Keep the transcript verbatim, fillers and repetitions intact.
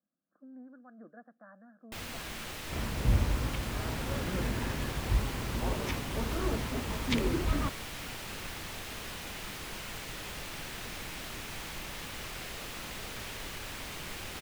พรุ่งนี้มันวันหยุดราชการนะรู้ไหม